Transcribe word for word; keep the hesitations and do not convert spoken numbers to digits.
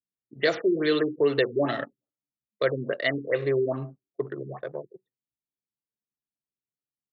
Jeffrey really pulled a boner, but in the end, everyone could laugh about it.